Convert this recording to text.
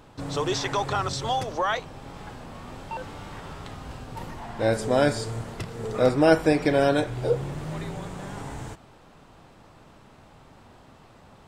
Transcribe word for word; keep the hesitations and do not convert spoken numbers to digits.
So this should go kind of smooth, right? That's my, that was my thinking on it.